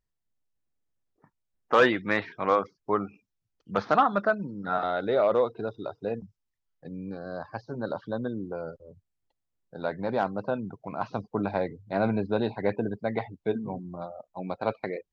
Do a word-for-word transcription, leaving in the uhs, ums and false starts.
طيب ماشي خلاص فل. بس انا عامه آه، ليا اراء كده في الافلام، ان آه، حاسس ان الافلام ال- الاجنبي عامه بتكون احسن في كل حاجه. يعني انا بالنسبه لي الحاجات اللي بتنجح الفيلم هم هم ثلاث حاجات.